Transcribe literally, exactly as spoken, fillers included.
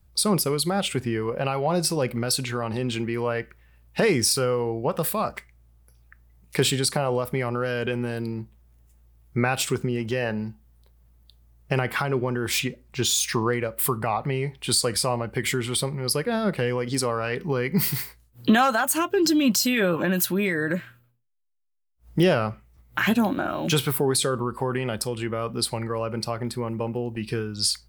so-and-so is matched with you. And I wanted to like message her on Hinge and be like, hey, so what the fuck? Because she just kind of left me on red and then matched with me again. And I kind of wonder if she just straight up forgot me, just like saw my pictures or something. It was like, oh, okay, like he's all right. Like, no, that's happened to me too. And it's weird. Yeah. I don't know. Just before we started recording, I told you about this one girl I've been talking to on Bumble because